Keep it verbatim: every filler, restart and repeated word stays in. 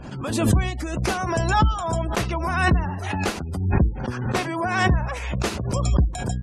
But your friend could come along, thinking why not? Baby, why not?